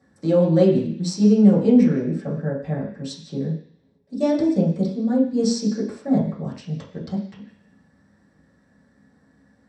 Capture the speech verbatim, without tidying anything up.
The old lady, receiving no injury from her apparent persecutor, began to think that he might be a secret friend watching to protect her.